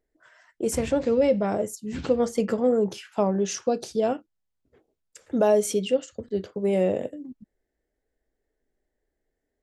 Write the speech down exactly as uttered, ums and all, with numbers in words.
Et sachant que, ouais, bah, vu comment c'est grand, et qu'il- enfin, le choix qu'il y a, bah, c'est dur, je trouve, de trouver. euh,